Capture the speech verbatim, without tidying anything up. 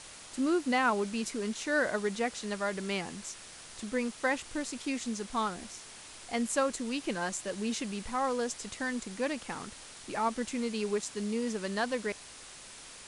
To move now would be to ensure a rejection of our demands, to bring fresh persecutions upon us, and so to weaken us that we should be powerless to turn to good account the opportunity which the news of another great